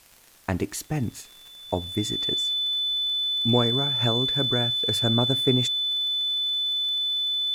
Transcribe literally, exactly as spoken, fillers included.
and expense of visitors. Moira held her breath as her mother finished